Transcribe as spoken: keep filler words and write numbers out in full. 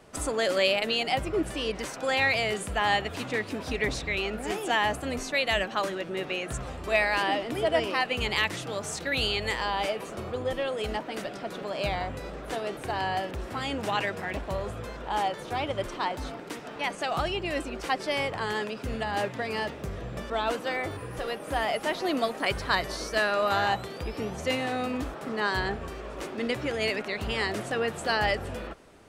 Absolutely. I mean, as you can see, Displayer is uh, the future of computer screens. Right. It's uh, something straight out of Hollywood movies, where uh, instead of having an actual screen, uh, it's literally nothing but touchable air. So it's uh, fine water particles. Uh, it's dry to the touch. Yeah, so all you do is you touch it. Um, you can uh, bring up a browser. So it's, uh, it's actually multi-touch. So uh, you can zoom, and, uh, manipulate it with your hand. So it's, uh, it's